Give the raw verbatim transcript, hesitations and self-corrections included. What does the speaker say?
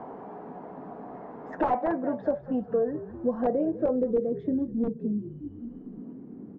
Scattered groups of people were hurrying from the direction of Buchan.